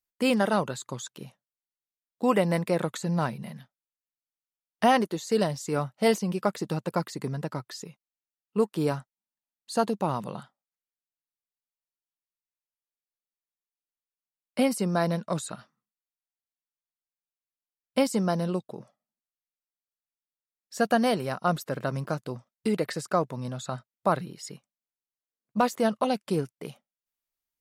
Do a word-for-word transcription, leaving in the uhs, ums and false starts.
Tiina Raudaskoski. Kuudennen kerroksen nainen. Äänitys Silensio, Helsinki kaksituhattakaksikymmentäkaksi. Lukija Satu Paavola. Ensimmäinen osa. Ensimmäinen luku. sata neljä Amsterdamin katu, yhdeksäs kaupunginosa, Pariisi. Bastian, ole kiltti.